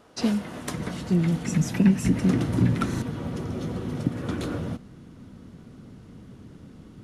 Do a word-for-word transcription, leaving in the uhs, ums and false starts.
Tiens, je te vois qu'ils sont super excités.